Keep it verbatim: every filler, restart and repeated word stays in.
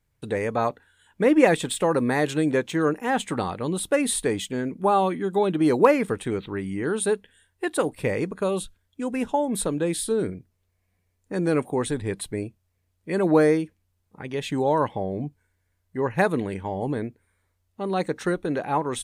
today about maybe I should start imagining that you're an astronaut on the space station, and while you're going to be away for two or three years, it it's okay because you'll be home someday soon. And then, of course, it hits me. In a way, I guess you are home, your heavenly home, and unlike a trip into outer